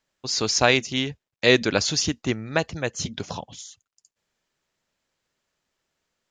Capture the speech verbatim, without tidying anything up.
Society est de la Société mathématique de France.